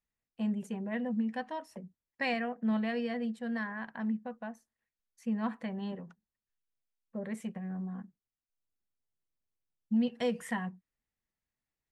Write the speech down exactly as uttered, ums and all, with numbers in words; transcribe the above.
en diciembre del dos mil catorce, pero no le había dicho nada a mis papás, sino hasta enero. Pobrecita mi mamá. Mi, exacto.